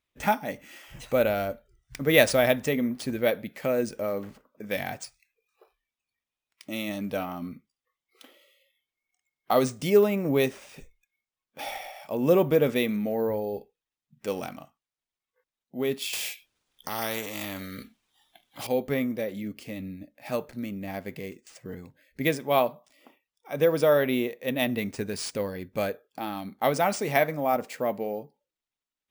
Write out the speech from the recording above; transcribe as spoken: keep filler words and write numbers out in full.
die. But uh, but yeah, so I had to take him to the vet because of that. And um, I was dealing with a little bit of a moral dilemma, which I am hoping that you can help me navigate through. Because, well, there was already an ending to this story, but um, I was honestly having a lot of trouble